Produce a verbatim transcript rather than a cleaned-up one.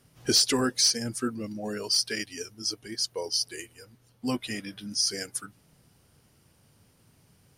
Historic Sanford Memorial Stadium is a baseball stadium located in Sanford.